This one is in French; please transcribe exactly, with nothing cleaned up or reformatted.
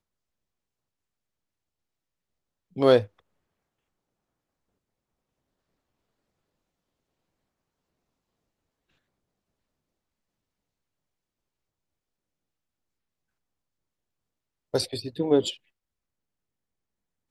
Ouais. Parce que c'est too much.